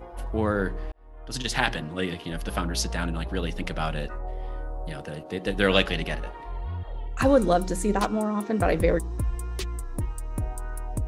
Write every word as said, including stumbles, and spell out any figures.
or does it just happen? Like, you know, if the founders sit down and like really think about it, you know, they, they, they're likely to get it. I would love to see that more often, but I very